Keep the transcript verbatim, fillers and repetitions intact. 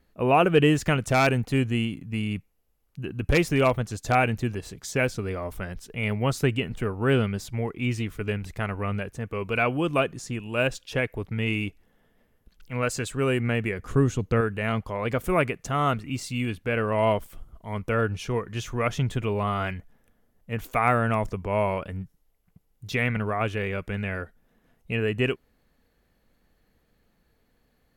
a lot of it is kind of tied into the, the the pace of the offense is tied into the success of the offense. And once they get into a rhythm, it's more easy for them to kind of run that tempo. But I would like to see less check with me unless it's really maybe a crucial third down call. Like I feel like at times E C U is better off on third and short, just rushing to the line and firing off the ball and jamming Rajay up in there. You know, they did it.